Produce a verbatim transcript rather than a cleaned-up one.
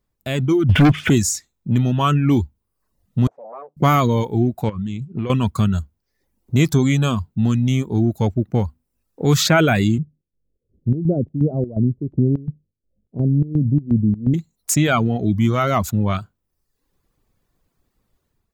Edo drip face ni mo máa ń lò. Mo pààrọ̀ orúkọ mi lọ́nà kan náà. Nítorí náà mo ní orúkọ púpọ̀. Ó ṣàlàyé. Nígbà tí a wà ní kékeré, a ní D V D yìí tí àwọn òbí wa rà fún wa.